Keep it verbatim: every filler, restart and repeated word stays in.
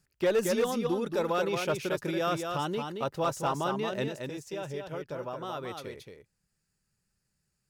કેલેઝિયોન દૂર કરવાની શસ્ત્રક્રિયા સ્થાનિક અથવા સામાન્ય એનેસ્થેસિયા હેઠળ કરવામાં આવે છે.